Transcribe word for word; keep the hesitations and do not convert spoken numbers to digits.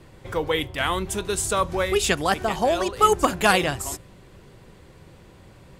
make our way down to the subway. We should let the Holy Boopa guide us.